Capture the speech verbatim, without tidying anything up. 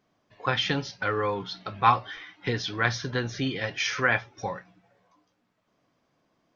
Questions arose about his residency at Shreveport.